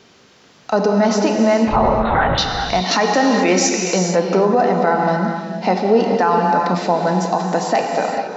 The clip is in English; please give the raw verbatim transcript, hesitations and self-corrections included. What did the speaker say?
A domestic manpower crunch and heightened risk in the global environment have weighed down the performance of the sector.